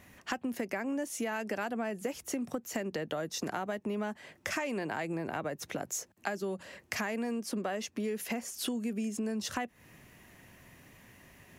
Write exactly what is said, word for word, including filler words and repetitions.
hatten vergangenes Jahr gerade mal sechzehn Prozent der deutschen Arbeitnehmer keinen eigenen Arbeitsplatz. Also keinen zum Beispiel fest zugewiesenen Schreibplatz.